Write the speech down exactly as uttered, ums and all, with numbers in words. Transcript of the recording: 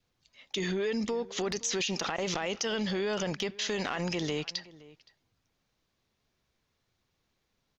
Die Höhenburg wurde zwischen drei weiteren höheren Gipfeln angelegt.